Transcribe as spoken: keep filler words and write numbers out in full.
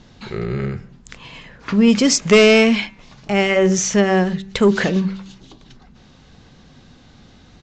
Mm. We're just there as a token.